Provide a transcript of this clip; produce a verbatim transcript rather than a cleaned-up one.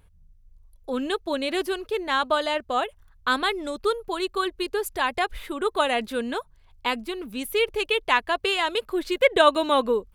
অন্য পনেরো জনকে না বলার পর আমার নতুন পরিকল্পিত স্টার্টআপ শুরু করার জন্য একজন ভিসির থেকে টাকা পেয়ে আমি খুশিতে ডগমগ।